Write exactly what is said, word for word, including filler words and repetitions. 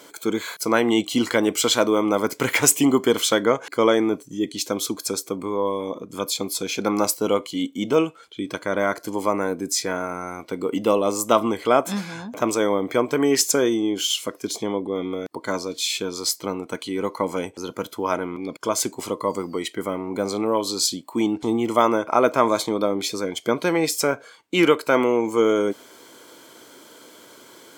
których co najmniej kilka nie przeszedłem nawet precastingu pierwszego. Kolejny jakiś tam sukces to było dwa tysiące siedemnasty rok i Idol, czyli taka reaktywowana edycja tego Idola z dawnych lat. Mhm. Tam zająłem piąte miejsce i już faktycznie mogłem pokazać się ze strony takiej rockowej, z repertuarem no, klasyków rockowych, bo i śpiewałem Guns N' Roses i Queen, Nirvana, ale tam właśnie udało mi się zająć piąte miejsce i rok temu w